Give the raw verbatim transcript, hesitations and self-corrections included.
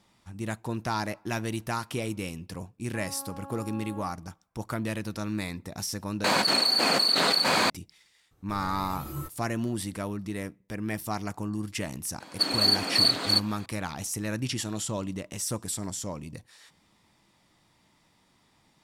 di raccontare la verità che hai dentro. Il resto, per quello che mi riguarda, può cambiare totalmente a seconda di... Ma fare musica vuol dire per me farla con l'urgenza, e quella c'è e non mancherà, e se le radici sono solide, e so che sono solide,